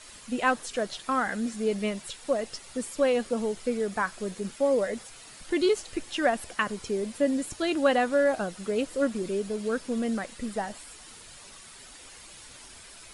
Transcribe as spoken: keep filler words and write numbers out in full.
The outstretched arms, the advanced foot, the sway of the whole figure backwards and forwards, produced picturesque attitudes and displayed whatever of grace or beauty the workwoman might possess.